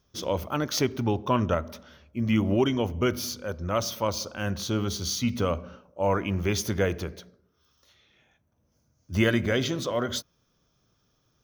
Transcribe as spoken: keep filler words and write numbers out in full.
of unacceptable conduct in the awarding of bids at NASFAS and Services SETA are investigated. The allegations are